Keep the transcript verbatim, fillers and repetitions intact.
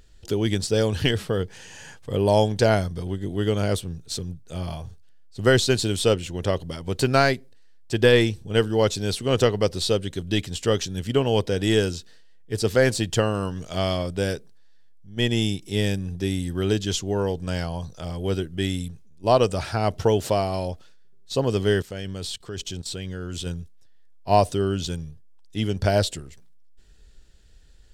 that we can stay on here for for a long time, but we, we're going to have some some uh, some very sensitive subjects we're going to talk about. But tonight, today, whenever you're watching this, we're going to talk about the subject of deconstruction. If you don't know what that is, it's a fancy term uh, that many in the religious world now, uh, whether it be a lot of the high-profile, some of the very famous Christian singers and authors and even pastors,